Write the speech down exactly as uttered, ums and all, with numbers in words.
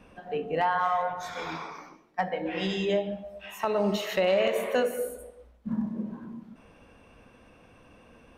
playground, tem academia, salão de festas.